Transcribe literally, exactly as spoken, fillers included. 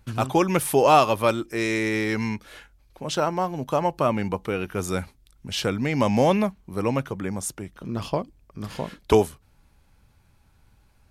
הכל מפואר, אבל כמו שאמרנו כמה פעמים בפרק הזה, משלמים המון ולא מקבלים מספיק. נכון, נכון. טוב.